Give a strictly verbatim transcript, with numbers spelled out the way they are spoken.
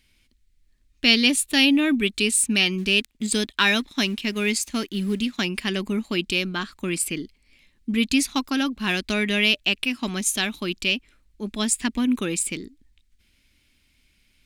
পেলেষ্টাইনৰ British mandate, য'ত আৰৱ সংখ্যাগৰিষ্ঠ ইহুদী সংখ্যালঘুৰ সৈতে বাস কৰিছিল, ব্ৰিটিছসকলক ভাৰতৰ দৰে একে সমস্যাৰ সৈতে উপস্থাপন কৰিছিল।